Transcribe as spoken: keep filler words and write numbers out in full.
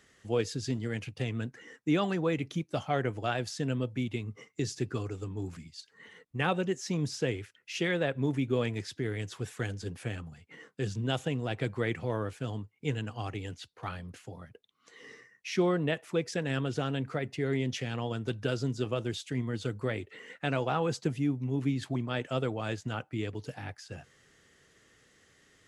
voices in your entertainment, the only way to keep the heart of live cinema beating is to go to the movies. Now that it seems safe, share that movie-going experience with friends and family. There's nothing like a great horror film in an audience primed for it. Sure, Netflix and Amazon and Criterion Channel and the dozens of other streamers are great and allow us to view movies we might otherwise not be able to access.